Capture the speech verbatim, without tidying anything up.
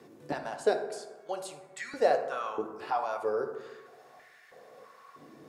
M S X. Once you do that though, however,